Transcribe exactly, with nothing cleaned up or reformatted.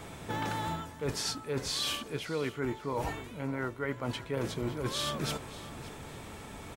It's it's it's really pretty cool, and they're a great bunch of kids. So it's, it's, it's